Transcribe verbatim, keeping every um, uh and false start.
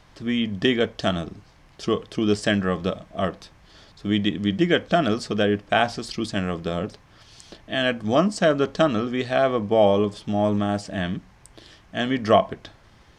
we dig a tunnel through through the center of the earth. So we we dig a tunnel so that it passes through center of the earth, and at one side of the tunnel we have a ball of small mass m, and we drop it.